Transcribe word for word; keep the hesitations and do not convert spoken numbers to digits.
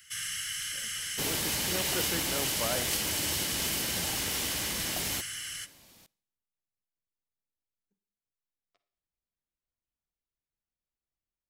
Esse que não é um prefeito, não é um pai.